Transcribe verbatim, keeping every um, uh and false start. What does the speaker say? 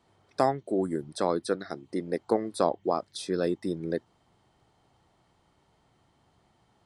當僱員在進行電力工作或處理電力